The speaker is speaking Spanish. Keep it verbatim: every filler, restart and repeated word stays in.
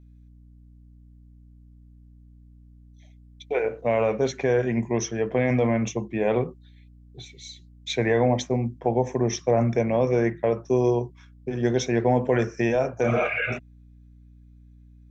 Sí, la verdad es que incluso yo poniéndome en su piel, es- es- sería como hasta un poco frustrante, ¿no? Dedicar tu, yo qué sé, yo como policía, tener